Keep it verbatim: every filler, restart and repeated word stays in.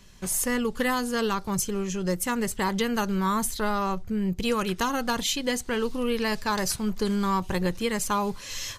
Se lucrează la Consiliul Județean despre agenda noastră prioritară, dar și despre lucrurile care sunt în pregătire sau